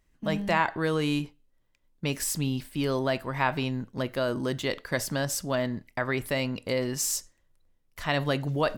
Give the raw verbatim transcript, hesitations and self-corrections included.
Like mm. that really makes me feel like we're having like a legit Christmas when everything is kind of like what